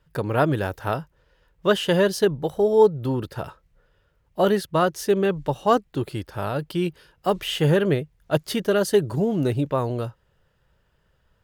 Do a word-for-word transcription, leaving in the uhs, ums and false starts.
कमरा मिला था वह शहर से बहुत दूर था और इस बात से मैं बहुत दुखी था कि अब शहर में अच्छी तरह से घूम नहीं पाऊँगा।